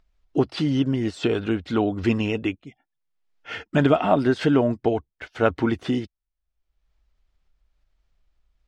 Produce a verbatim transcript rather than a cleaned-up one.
och tio mil söderut låg Venedig. Men det var alldeles för långt bort för att politik